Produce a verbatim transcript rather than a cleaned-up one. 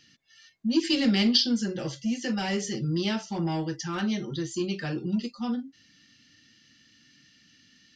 Wie viele Menschen sind auf diese Weise im Meer vor Mauretanien oder Senegal umgekommen?